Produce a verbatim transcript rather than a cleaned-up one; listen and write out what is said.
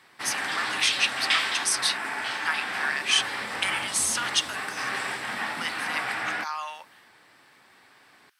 Relationships are just nightmarish, and it is such a good lit fic about